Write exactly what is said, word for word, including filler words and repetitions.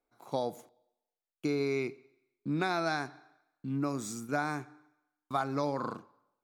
Job, que nada nos da valor